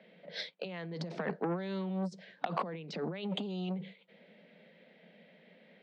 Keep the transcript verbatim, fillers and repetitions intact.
and the different rooms according to ranking.